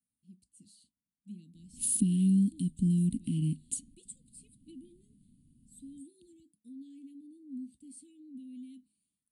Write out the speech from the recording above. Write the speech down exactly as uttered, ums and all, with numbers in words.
File, upload, edit. Birçok çift birbirinin sözlü olarak onaylamanın muhteşem böyle